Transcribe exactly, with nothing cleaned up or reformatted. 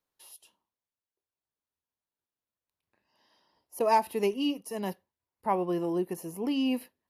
So after they eat and uh, probably the Lucases leave,